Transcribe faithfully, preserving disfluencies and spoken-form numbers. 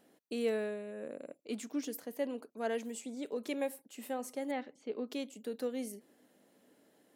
Et, euh, et du coup, je stressais. Donc voilà, je me suis dit, ok meuf, tu fais un scanner, c'est ok, tu t'autorises.